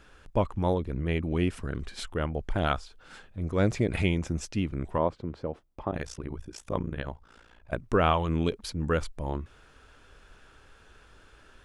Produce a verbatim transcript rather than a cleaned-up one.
Buck Mulligan made way for him to scramble past, and glancing at Haines and Stephen, crossed himself piously with his thumbnail at brow and lips and breastbone.